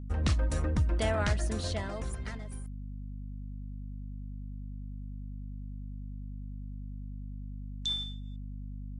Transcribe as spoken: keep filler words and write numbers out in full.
There are some shelves and a